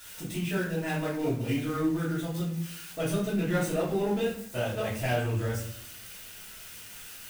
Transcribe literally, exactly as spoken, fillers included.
the t-shirt didn't have like a little blazer over it or something, like something to dress it up a little bit. That, that casual dress.